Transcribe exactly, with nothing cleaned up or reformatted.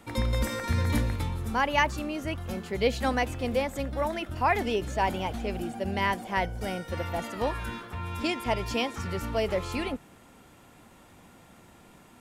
Mariachi music and traditional Mexican dancing were only part of the exciting activities the Mavs had planned for the festival. Kids had a chance to display their shooting